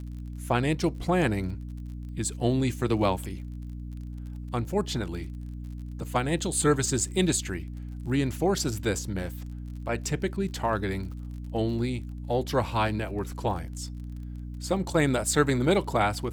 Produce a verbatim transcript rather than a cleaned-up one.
Financial planning is only for the wealthy. Unfortunately, the financial services industry reinforces this myth by typically targeting only ultra-high net worth clients. Some claim that serving the middle class with